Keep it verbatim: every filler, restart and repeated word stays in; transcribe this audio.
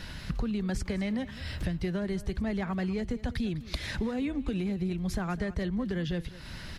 كل مسكن في انتظار استكمال عمليات التقييم. ويمكن لهذه المساعدات المدرجة في